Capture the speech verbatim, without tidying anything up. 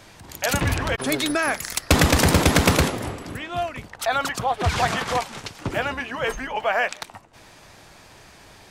Enemy changing mags. Reloading. Enemy cluster strike incoming. Enemy U A V overhead.